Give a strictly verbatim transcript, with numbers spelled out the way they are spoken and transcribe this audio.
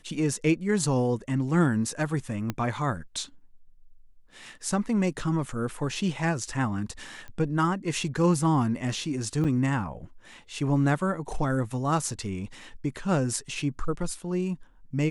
She is eight years old and learns everything by heart. Something may come of her, for she has talent, but not if she goes on as she is doing now. She will never acquire velocity because she purposefully makes